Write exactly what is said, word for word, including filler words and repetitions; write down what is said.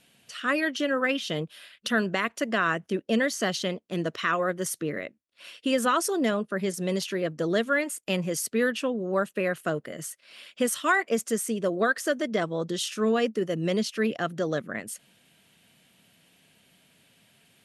entire generation turned back to God through intercession and the power of the Spirit. He is also known for his ministry of deliverance and his spiritual warfare focus. His heart is to see the works of the devil destroyed through the ministry of deliverance.